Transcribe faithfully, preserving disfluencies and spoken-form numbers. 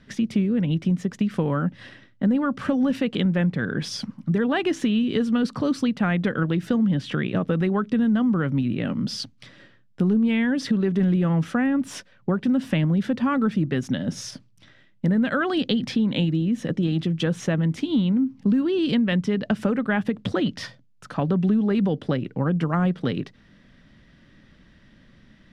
sixty-two and eighteen sixty-four, and they were prolific inventors. Their legacy is most closely tied to early film history, although they worked in a number of mediums. The Lumières, who lived in Lyon, France, worked in the family photography business. And in the early eighteen eighties, at the age of just seventeen, Louis invented a photographic plate. It's called a blue label plate or a dry plate.